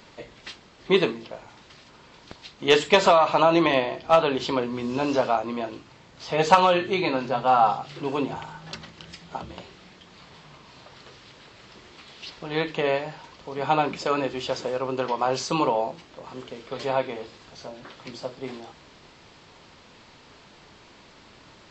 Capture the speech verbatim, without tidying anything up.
믿습니다. 예수께서 하나님의 아들이심을 믿는 자가 아니면 세상을 이기는 자가 누구냐? 아멘. 오늘 이렇게 우리 하나님께서 은혜 주셔서 여러분들과 말씀으로 또 함께 교제하게 해서 감사드리며